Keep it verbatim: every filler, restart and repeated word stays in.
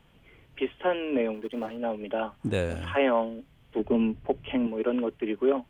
비슷한 내용들이 많이 나옵니다. 네. 사형, 부금, 폭행 뭐 이런 것들이고요.